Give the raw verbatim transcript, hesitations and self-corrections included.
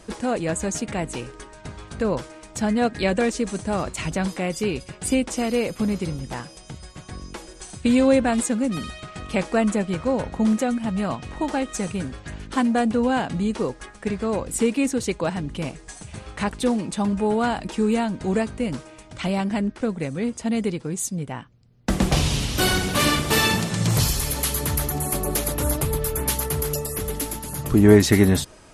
부터 여섯 시까지, 또 저녁 여덟 시부터 자정까지 세 차례 보내드립니다. 브이오에이 방송은 객관적이고 공정하며 포괄적인 한반도와 미국 그리고 세계 소식과 함께 각종 정보와 교양, 오락 등 다양한 프로그램을 전해드리고 있습니다. 브이오에이 세계뉴스